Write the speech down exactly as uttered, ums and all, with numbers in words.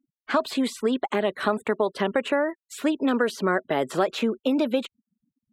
Helps you sleep at a comfortable temperature? Sleep Number smart beds let you individually